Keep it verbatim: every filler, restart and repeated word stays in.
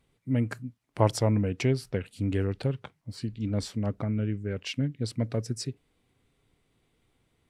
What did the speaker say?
մենք բարձրանում էջ ես, տեղ հինգերորդ հերկ, ասի իննասունականների վերջն էր, ես մտածեցի